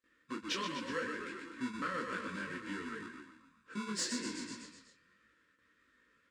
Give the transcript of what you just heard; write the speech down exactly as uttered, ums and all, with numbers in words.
But John Drake, who married that Mary Bewley, who was he?